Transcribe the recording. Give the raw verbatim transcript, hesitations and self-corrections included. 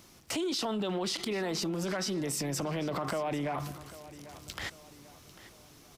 テンションでも押し切れないし難しいんですよね、その辺の関わりが。